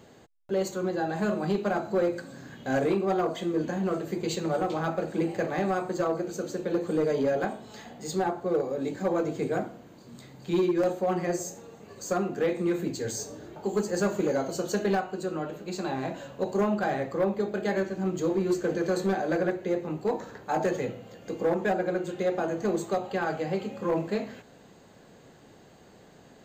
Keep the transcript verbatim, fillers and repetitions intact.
Play store में जाना है और वहीं पर आपको एक रिंग वाला ऑप्शन मिलता है, नोटिफिकेशन वाला, वहाँ पर क्लिक करना है। वहाँ पर जाओगे तो सबसे पहले खुलेगा ये वाला, जिसमें आपको लिखा हुआ दिखेगा कि your phone has some great new features. आपको कुछ ऐसा फीलेगा। तो सबसे पहले आपको जो नोटिफिकेशन आया है वो क्रोम का आया है। क्रोम के ऊपर क्या करते थे हम, जो भी यूज़ करते थे उसमें अलग अलग टैब हमको आते थे। तो क्रोम पे अलग अलग जो टैब आते थे उसको अब क्या आ गया है कि क्रोम के